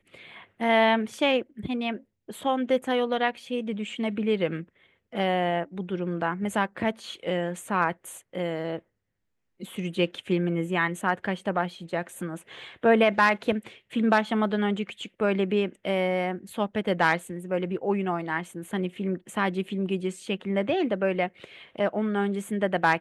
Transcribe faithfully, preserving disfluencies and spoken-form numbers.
Emm, şey, hani, son detay olarak şeyi de düşünebilirim, eee, bu durumda. Mesela kaç, eee, saat, eee, sürecek filminiz? Yani saat kaçta başlayacaksınız? Böyle belki film başlamadan önce küçük böyle bir eee, sohbet edersiniz. Böyle bir oyun oynarsınız. Hani film sadece film gecesi şeklinde değil de böyle eee, onun öncesinde de belki